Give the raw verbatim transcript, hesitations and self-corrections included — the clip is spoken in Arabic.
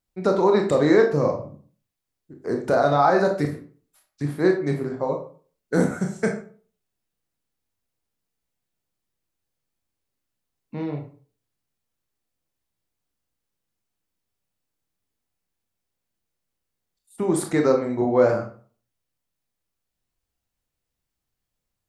انت تقولي طريقتها. انت انا عايزك تف... تفيدني في الحوار. مم. سوس كده من جواها.